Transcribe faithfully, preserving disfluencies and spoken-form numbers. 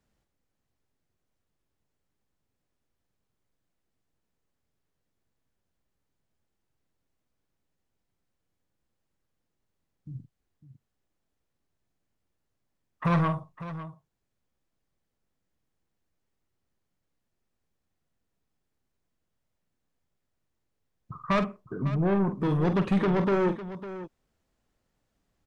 हाँ हाँ हाँ हाँ। हाँ, वो तो वो तो ठीक है, वो तो